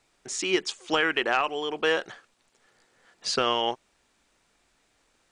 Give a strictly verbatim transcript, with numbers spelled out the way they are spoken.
See, it's flared it out a little bit. So